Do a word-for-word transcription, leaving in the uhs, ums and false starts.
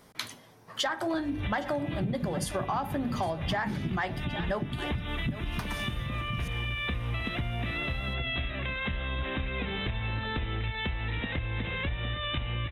Jacqueline, Michael, and Nicholas were often called Jack, Mike, and Noki.